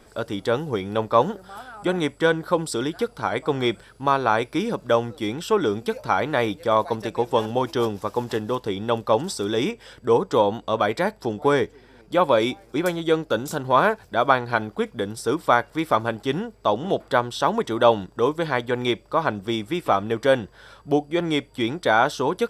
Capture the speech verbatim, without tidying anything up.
ở thị trấn huyện Nông Cống. Doanh nghiệp trên không xử lý chất thải công nghiệp mà lại ký hợp đồng chuyển số lượng chất thải này cho Công ty Cổ phần Môi trường và Công trình Đô thị Nông Cống xử lý, đổ trộm ở bãi rác vùng quê. Do vậy, Ủy ban Nhân dân tỉnh Thanh Hóa đã ban hành quyết định xử phạt vi phạm hành chính tổng một trăm sáu mươi triệu đồng đối với hai doanh nghiệp có hành vi vi phạm nêu trên, buộc doanh nghiệp chuyển trả số chất